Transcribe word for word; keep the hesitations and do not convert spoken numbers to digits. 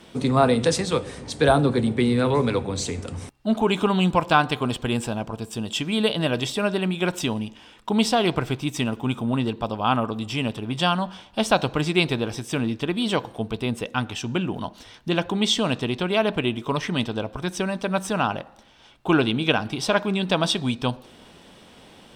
continuare in tal senso, sperando che gli impegni di lavoro me lo consentano. Un curriculum importante con esperienza nella protezione civile e nella gestione delle migrazioni. Commissario prefettizio in alcuni comuni del Padovano, Rodigino e Trevigiano, è stato presidente della sezione di Treviso, con competenze anche su Belluno, della Commissione territoriale per il riconoscimento della protezione internazionale. Quello dei migranti sarà quindi un tema seguito.